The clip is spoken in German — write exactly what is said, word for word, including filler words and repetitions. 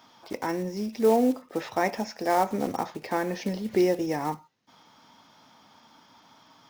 Die Ansiedlung befreiter Sklaven im afrikanischen Liberia.